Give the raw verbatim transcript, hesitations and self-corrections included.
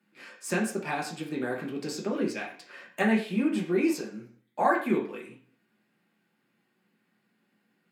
since the passage of the Americans with Disabilities Act. And a huge reason, arguably,